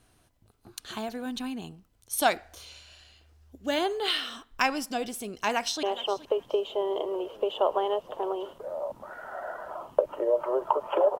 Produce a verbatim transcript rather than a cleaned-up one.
Hi, everyone joining. So when I was noticing, I was actually... National Space Station in the Space Shuttle Atlantis currently.